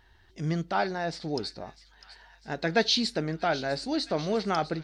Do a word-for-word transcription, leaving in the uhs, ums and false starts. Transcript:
ментальное свойство. Тогда чисто ментальное свойство можно определить